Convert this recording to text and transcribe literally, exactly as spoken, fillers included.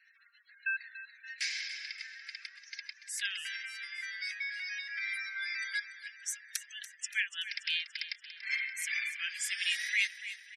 So, it's quite a lot of game. So, obviously we need three of them.